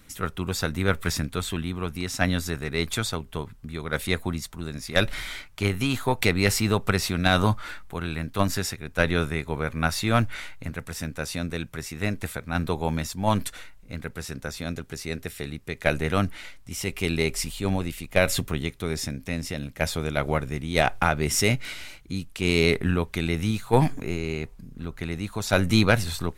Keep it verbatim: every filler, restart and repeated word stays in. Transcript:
ministro Arturo Saldívar presentó su libro diez años de derechos, autobiografía jurisprudencial, que dijo que había sido presionado por el entonces secretario de Gobernación en representación del presidente Fernando Gómez Montt, en representación del presidente Felipe Calderón. Dice que le exigió modificar su proyecto de sentencia en el caso de la guardería A B C y que lo que le dijo, eh, lo que le dijo Saldívar, eso es lo